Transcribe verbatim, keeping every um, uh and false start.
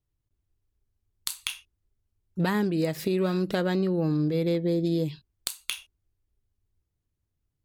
Bambi yafiirwa mutabani we omubereberye.